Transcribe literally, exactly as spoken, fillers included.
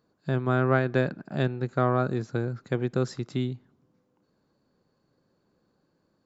am I right that Ankara is a capital city